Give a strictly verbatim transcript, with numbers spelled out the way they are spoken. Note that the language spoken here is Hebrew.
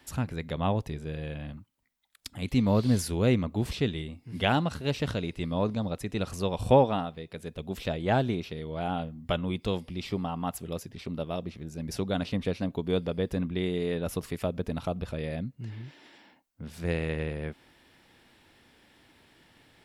צחק, זה גמר אותי, זה... הייתי מאוד מזוהה עם הגוף שלי, גם אחרי שחליתי, מאוד גם רציתי לחזור אחורה, וכזה את הגוף שהיה לי, שהוא היה בנוי טוב בלי שום מאמץ, ולא עשיתי שום דבר בשביל זה, מסוג האנשים שיש להם קוביות בבטן, בלי לעשות תפיפת בטן אחת בחייהם. ו...